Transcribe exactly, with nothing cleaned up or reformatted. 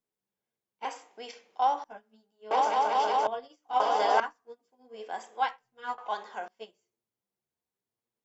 As with all her videos, she polished off the last spoonful with a wide smile on her face.